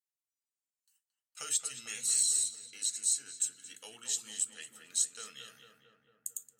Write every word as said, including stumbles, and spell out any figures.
Posti Mees is considered to be the oldest newspaper in Estonia.